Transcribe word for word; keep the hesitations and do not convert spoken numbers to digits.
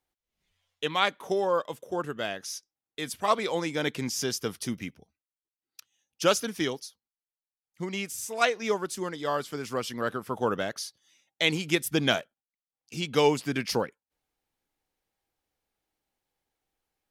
in my core of quarterbacks, it's probably only going to consist of two people. Justin Fields, who needs slightly over two hundred yards for this rushing record for quarterbacks, and he gets the nut. He goes to Detroit.